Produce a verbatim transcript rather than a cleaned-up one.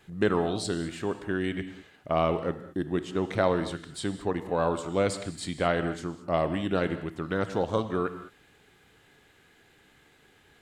minerals in a short period uh, in which no calories are consumed, twenty-four hours or less, can see dieters uh, reunited with their natural hunger